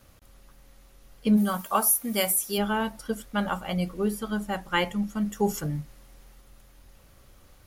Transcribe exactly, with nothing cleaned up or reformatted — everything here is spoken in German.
Im Nordosten der Sierra trifft man auf eine größere Verbreitung von Tuffen.